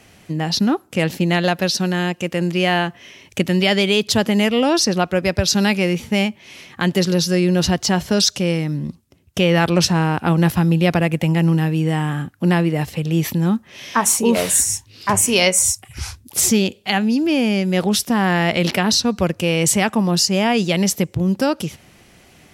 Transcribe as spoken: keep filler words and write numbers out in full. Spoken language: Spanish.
¿no? Que al final la persona que tendría, que tendría derecho a tenerlos es la propia persona que dice antes les doy unos hachazos que, que darlos a, a una familia para que tengan una vida, una vida feliz, ¿no? Así Uf. es, así es. Sí, a mí me, me gusta el caso porque sea como sea y ya en este punto quizá